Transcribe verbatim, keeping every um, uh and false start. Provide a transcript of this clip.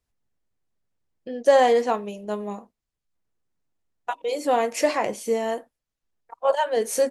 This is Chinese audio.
嗯，再来一个小明的吗？小明喜欢吃海鲜，然后他每次